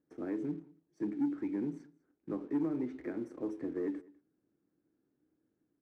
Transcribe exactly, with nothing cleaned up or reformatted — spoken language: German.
Weisen sind übrigens noch immer nicht ganz aus der Welt